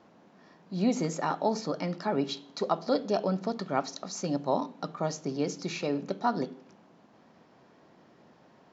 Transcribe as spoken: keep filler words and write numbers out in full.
Users are also encouraged to upload their own photographs of Singapore across the years to share with the public.